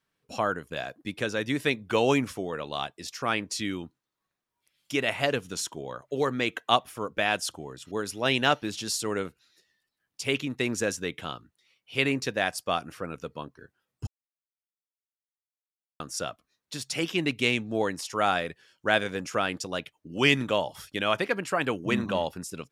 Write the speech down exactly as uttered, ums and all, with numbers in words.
part of that, because I do think going for it a lot is trying to get ahead of the score or make up for bad scores, whereas laying up is just sort of taking things as they come, hitting to that spot in front of the bunker, bounce up, just taking the game more in stride rather than trying to like win golf. You know, I think I've been trying to win mm-hmm. golf instead of